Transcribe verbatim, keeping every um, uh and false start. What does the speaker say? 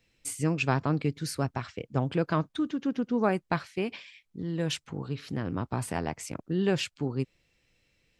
décision que je vais attendre que tout soit parfait. Donc là, quand tout, tout, tout, tout, tout va être parfait, là, je pourrai finalement passer à l'action. Là, je pourrai